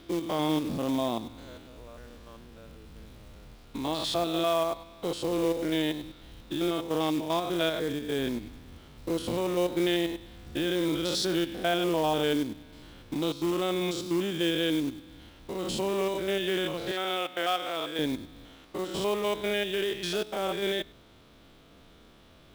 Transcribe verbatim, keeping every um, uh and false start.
इमाम फरमा माशाअल्लाह उस लोग ने जिन्हें कुरान पाक लेके दिते उस लोग ने जिन्हें मुदस्सिर पहन वाले मजदूरन मजदूरी दे रहे उस लोग ने जिन्हें बच्चियां नाल प्यार कर दें उस लोग ने जिन्हें इज्जत कर दें